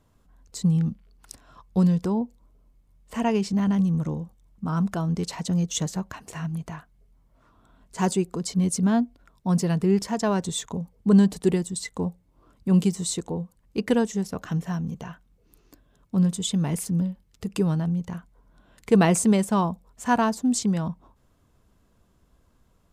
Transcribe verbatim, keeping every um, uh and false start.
주님, 오늘도 살아계신 하나님으로 마음 가운데 자정해 주셔서 감사합니다. 자주 잊고 지내지만 언제나 늘 찾아와 주시고 문을 두드려 주시고 용기 주시고 이끌어 주셔서 감사합니다. 오늘 주신 말씀을 듣기 원합니다. 그 말씀에서 살아 숨쉬며